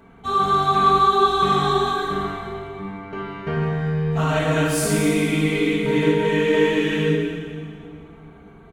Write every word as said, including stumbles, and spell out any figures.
I have seen him in